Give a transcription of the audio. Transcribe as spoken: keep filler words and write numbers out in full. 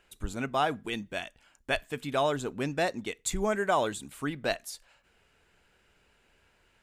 It's presented by WynnBET. Bet fifty dollars at WynnBET and get two hundred dollars in free bets.